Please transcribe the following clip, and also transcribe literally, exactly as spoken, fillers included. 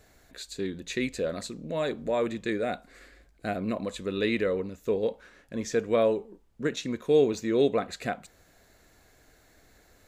next to the cheetah. And I said, why, why would you do that? Um, not much of a leader, I wouldn't have thought. And he said, well, Richie McCaw was the All Blacks captain.